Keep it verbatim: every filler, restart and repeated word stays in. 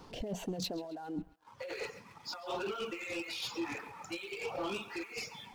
Kesme çamolan. Evet, saldırının derinleştiği, değil, ekonomik kriz